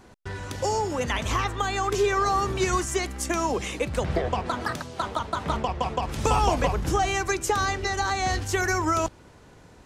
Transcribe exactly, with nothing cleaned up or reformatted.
Ooh, and I'd have my own hero music too. It'd go boom, boom, boom. It would play every time that I entered a room.